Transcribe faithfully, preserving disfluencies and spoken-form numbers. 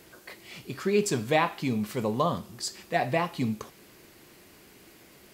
It creates a vacuum for the lungs. That vacuum